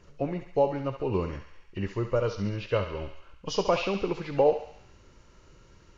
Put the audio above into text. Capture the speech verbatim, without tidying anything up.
Homem pobre na Polônia, ele foi para as minas de carvão, mas sua paixão pelo futebol